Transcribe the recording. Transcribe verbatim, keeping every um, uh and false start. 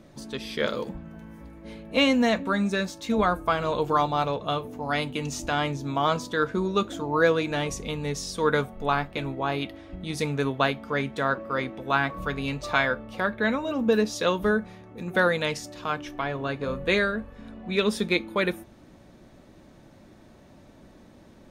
to show. And that brings us to our final overall model of Frankenstein's monster, who looks really nice in this sort of black and white, using the light gray, dark gray, black for the entire character, and a little bit of silver, and very nice touch by LEGO there. We also get quite a